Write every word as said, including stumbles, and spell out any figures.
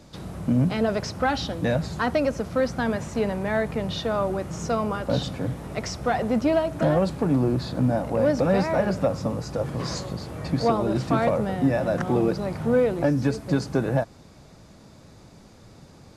Mm-hmm. and of expression. Yes. I think it's the first time I see an American show with so much. That's true. Expre Did you like that? Yeah, it was pretty loose in that way. It was but I just, I just thought some of the stuff was just too silly. Well, the too fart far. Man, yeah, that blew it. Was like really and just, just did it happen.